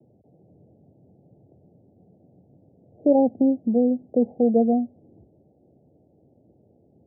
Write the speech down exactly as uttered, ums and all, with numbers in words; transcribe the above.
Сироп Мисбуль Тухугова.